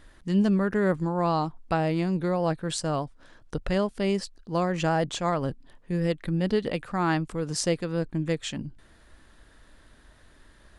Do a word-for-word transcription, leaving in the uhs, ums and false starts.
Then the murder of Marat by a young girl like herself, the pale-faced, large-eyed Charlotte, who had committed a crime for the sake of a conviction.